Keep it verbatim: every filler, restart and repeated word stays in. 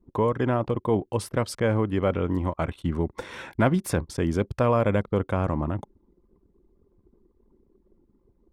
koordinátorkou Ostravského divadelního archivu. Navíc se jí zeptala redaktorka Romana